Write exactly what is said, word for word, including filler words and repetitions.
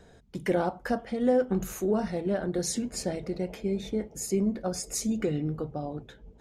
Die Grabkapelle und Vorhalle an der Südseite der Kirche sind aus Ziegeln gebaut.